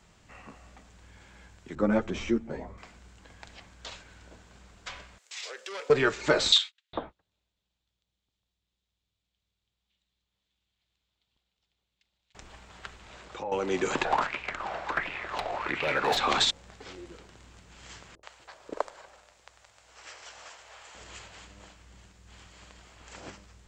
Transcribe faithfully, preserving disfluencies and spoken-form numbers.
You're gonna have to shoot me. Or do it with your fists. Paul, let me do it. Keep out of this house.